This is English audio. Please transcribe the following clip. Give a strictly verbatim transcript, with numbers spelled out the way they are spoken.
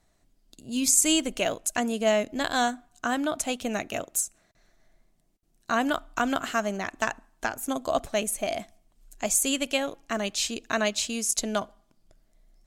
you see the guilt and you go, nuh-uh, I'm not taking that guilt. I'm not I'm not having that. That that's not got a place here. I see the guilt and I cho- and I choose to not